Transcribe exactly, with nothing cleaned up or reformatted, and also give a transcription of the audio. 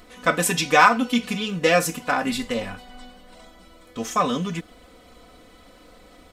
cabeça de gado que cria em dez hectares de terra. Tô falando de